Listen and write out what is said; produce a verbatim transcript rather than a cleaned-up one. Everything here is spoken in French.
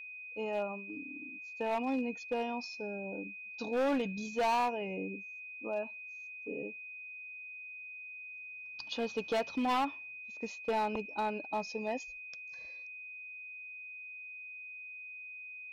Et euh, c'était vraiment une expérience euh, drôle et bizarre et ouais, c'était. Je suis restée quatre mois parce que c'était un, un, un semestre.